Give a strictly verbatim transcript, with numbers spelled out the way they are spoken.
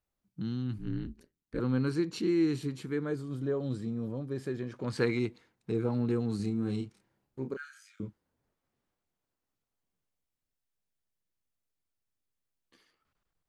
Uhum. Pelo menos a gente, a gente vê mais uns leãozinhos. Vamos ver se a gente consegue levar um leãozinho aí pro Brasil.